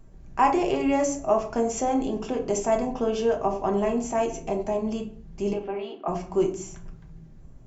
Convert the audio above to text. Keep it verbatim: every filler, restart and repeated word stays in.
Other areas of concern include the sudden closure of online sites and timely delivery of goods.